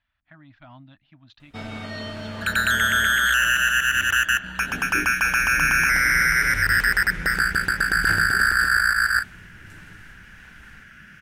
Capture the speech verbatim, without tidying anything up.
Harry found that he was taking...